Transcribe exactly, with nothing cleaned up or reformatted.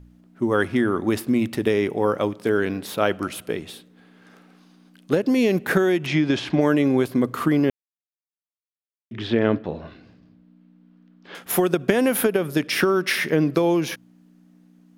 who are here with me today or out there in cyberspace. Let me encourage you this morning with Macrina's example. For the benefit of the church and those